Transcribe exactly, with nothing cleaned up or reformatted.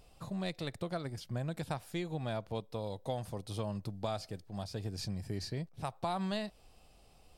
Έχουμε εκλεκτό καλεσμένο και θα φύγουμε από το comfort zone του μπάσκετ που μας έχετε συνηθίσει. Θα πάμε